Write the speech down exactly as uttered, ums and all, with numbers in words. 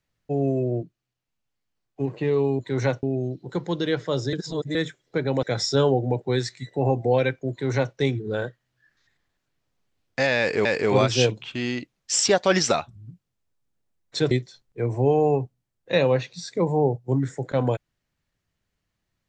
o, o, que eu, que eu já, o, o que eu poderia fazer é tipo, pegar uma aplicação, alguma coisa que corrobora com o que eu já tenho, né? É, eu, eu Por acho exemplo. que se atualizar. Eu vou... É, eu acho que isso que eu vou, vou me focar mais.